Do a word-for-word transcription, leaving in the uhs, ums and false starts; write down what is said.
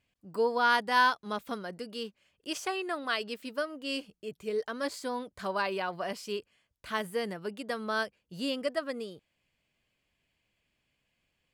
ꯒꯣꯋꯥꯗ ꯃꯐꯝ ꯑꯗꯨꯒꯤ ꯏꯁꯩ ꯅꯣꯡꯃꯥꯏꯒꯤ ꯐꯤꯚꯝꯒꯤ ꯏꯊꯤꯜ ꯑꯃꯁꯨꯡ ꯊꯋꯥꯏ ꯌꯥꯎꯕ ꯑꯁꯤ ꯊꯥꯖꯅꯕꯒꯤꯗꯃꯛ ꯌꯦꯡꯒꯗꯕꯅꯤ꯫